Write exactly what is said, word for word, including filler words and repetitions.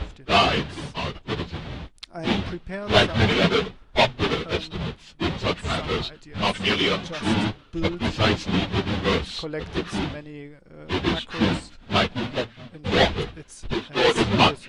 I prepare myself um, such matters, not merely untrue, but precisely the reverse. Collected many uh, macros, in fact it's a series